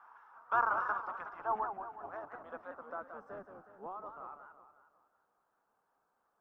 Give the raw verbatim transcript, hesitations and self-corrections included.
برا خدمتك انت الاول وهات الملفات بتاعت الفساد وانا صعب